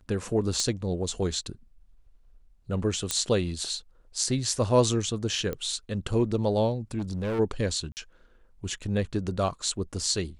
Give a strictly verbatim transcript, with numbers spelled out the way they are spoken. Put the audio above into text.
Therefore the signal was hoisted. Numbers of slaves seized the hawsers of the ships and towed them along through the narrow passage which connected the docks with the sea.